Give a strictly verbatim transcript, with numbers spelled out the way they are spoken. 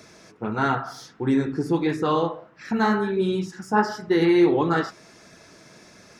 그러나 우리는 그 속에서 하나님이 사사시대에 원하시는